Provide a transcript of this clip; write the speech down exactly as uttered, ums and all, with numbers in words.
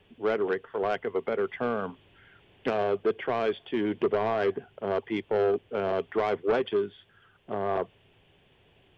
rhetoric, for lack of a better term, uh, that tries to divide uh, people, uh, drive wedges uh,